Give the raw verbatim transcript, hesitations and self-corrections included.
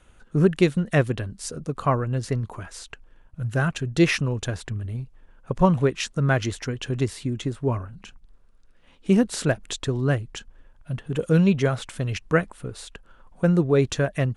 who had given evidence at the coroner's inquest, and that additional testimony upon which the magistrate had issued his warrant. He had slept till late, and had only just finished breakfast when the waiter entered